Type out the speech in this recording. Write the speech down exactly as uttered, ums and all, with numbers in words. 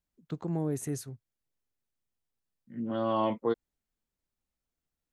¿Tú cómo ves eso? No, pues